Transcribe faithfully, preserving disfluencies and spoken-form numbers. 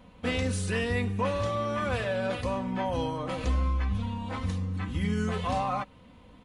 We sing forevermore. You are